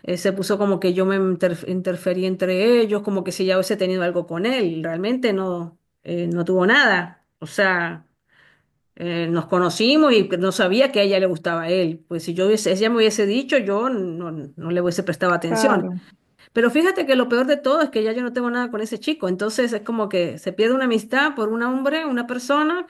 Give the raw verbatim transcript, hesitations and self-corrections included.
eh, se puso como que yo me interf- interferí entre ellos, como que si ya hubiese tenido algo con él. Realmente no, eh, no tuvo nada. O sea, eh, nos conocimos y no sabía que a ella le gustaba a él. Pues si yo hubiese, ella me hubiese dicho, yo no, no le hubiese prestado atención. Claro, Pero fíjate que lo peor de todo es que ya yo no tengo nada con ese chico. Entonces es como que se pierde una amistad por un hombre, una persona